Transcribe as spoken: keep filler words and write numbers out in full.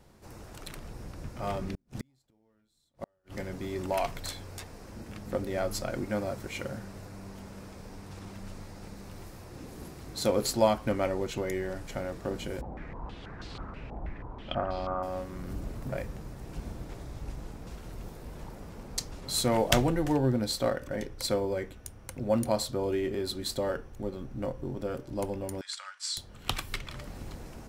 Um, these doors are going to be locked from the outside. We know that for sure. So it's locked no matter which way you're trying to approach it. Um, right. So I wonder where we're going to start, right? So like one possibility is we start where the, no, where the level normally starts.